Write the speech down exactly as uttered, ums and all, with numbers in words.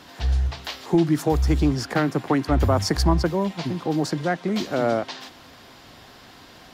who, before taking his current appointment about six months ago, I think almost exactly, uh,